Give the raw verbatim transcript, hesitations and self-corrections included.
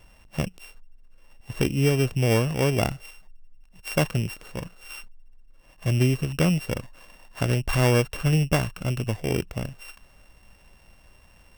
Hence, if it yieldeth more or less, it seconds the source, and these have done so, having power of turning back unto the holy place.